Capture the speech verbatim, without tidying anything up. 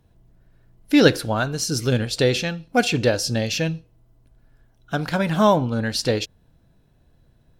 Felix one, this is Lunar Station. What's your destination? I'm coming home, Lunar Station.